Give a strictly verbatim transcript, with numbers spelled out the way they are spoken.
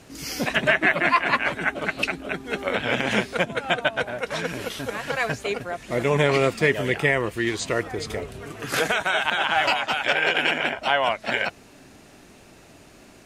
I thought I was safer up here. I don't have enough tape on the camera for you to start this, Captain. I won't. I won't.